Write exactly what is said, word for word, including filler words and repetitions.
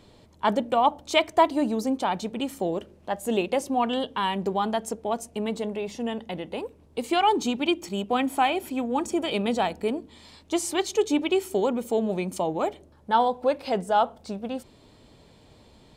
At the top, check that you're using ChatGPT four. That's the latest model and the one that supports image generation and editing. If you're on G P T three point five, you won't see the image icon. Just switch to G P T four before moving forward. Now a quick heads up, G P T